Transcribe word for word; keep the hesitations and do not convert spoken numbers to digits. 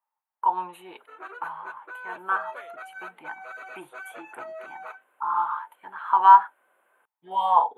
工具啊，天呐，笔记本电脑，笔记本电脑啊，天呐，好吧，我